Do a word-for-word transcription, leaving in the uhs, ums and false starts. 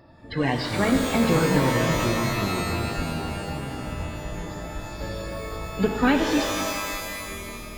to add strength and durability. The privacy